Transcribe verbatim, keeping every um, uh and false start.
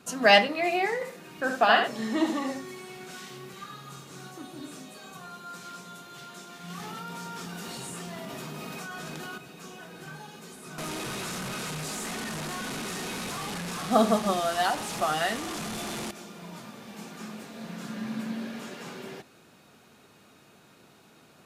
Some red in your hair for fun? Oh, that's fun.